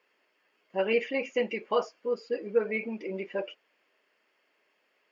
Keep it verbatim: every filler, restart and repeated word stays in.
Tariflich sind die Postbusse überwiegend in die Verkehrsverbünde